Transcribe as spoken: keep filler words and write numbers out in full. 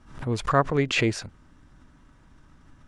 I was properly chastened.